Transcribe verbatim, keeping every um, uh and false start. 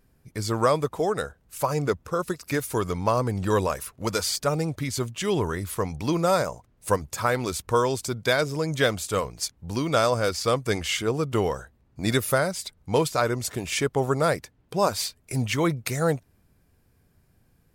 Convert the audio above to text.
is around the corner. Find the perfect gift for the mom in your life with a stunning piece of jewelry from Blue Nile. From timeless pearls to dazzling gemstones, Blue Nile has something she'll adore. Need it fast? Most items can ship overnight. Plus, enjoy guaranteed